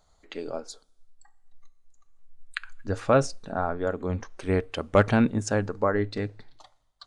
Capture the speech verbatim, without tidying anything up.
also. The first uh, we are going to create a button inside the body tag.